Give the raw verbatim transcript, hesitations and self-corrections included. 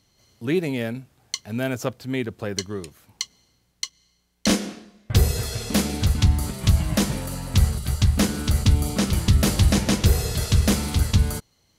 leading in, and then it's up to me to play the groove.